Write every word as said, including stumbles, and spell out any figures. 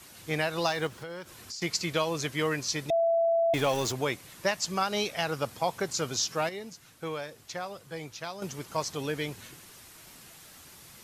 in Adelaide or Perth, sixty dollars if you're in Sydney, fifty dollars a week. That's money out of the pockets of Australians who are chal- being challenged with cost of living